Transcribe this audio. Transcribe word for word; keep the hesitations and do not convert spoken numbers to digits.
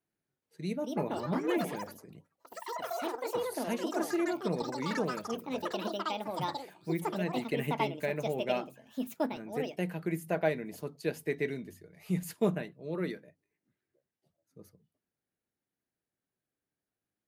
スリーバックの方がはまんないですよね、普通に。最初からスリーバックの方が僕いいと思いますよ。追いつかないといけない展開の方が、追いつかないといけない展開の方が、絶対確率高いのにそっちは捨ててるんですよね。いや、そうなんよ。おもろいよね。そうそう。